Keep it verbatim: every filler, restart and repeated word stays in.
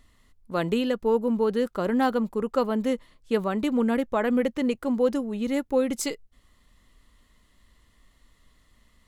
வண்டியில போகும்போது கருநாகம் குறுக்க வந்து என் வண்டி முன்னாடி படம் எடுத்து நிக்கும்போது உயிரே போயிடுச்சு.